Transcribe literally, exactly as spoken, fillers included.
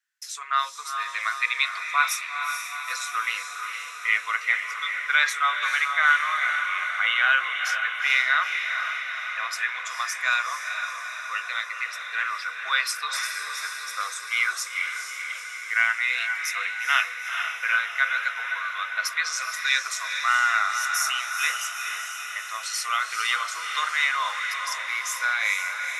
Son autos de, de mantenimiento fácil, eso es lo lindo. Eh, por ejemplo, si tú te traes un auto americano y hay algo que se te friega, te va a salir mucho más caro por el tema que tienes que traer los repuestos desde los Estados Unidos y grane y que sea original. Pero en cambio acá, como las piezas de los Toyota son más simples, entonces solamente lo llevas a un tornero, a un especialista en